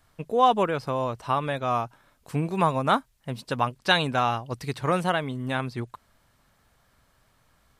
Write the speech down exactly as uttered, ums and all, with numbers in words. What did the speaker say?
꼬아버려서 다음 애가 궁금하거나 진짜 막장이다 어떻게 저런 사람이 있냐 하면서 욕